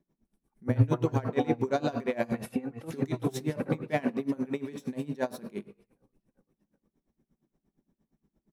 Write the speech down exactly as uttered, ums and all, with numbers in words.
ਮੈਨੂੰ ਤੁਹਾਡੇ ਲਈ ਬੁਰਾ ਲੱਗ ਰਿਹਾ ਹੈ ਕਿਉਂਕਿ ਤੁਸੀਂ ਆਪਣੀ ਭੈਣ ਦੀ ਮੰਗਣੀ ਵਿੱਚ ਨਹੀਂ ਜਾ ਸਕੇ।